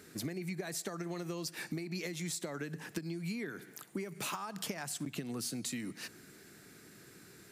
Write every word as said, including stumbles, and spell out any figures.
As many of you guys started one of those maybe as you started the new year. We have podcasts we can listen to.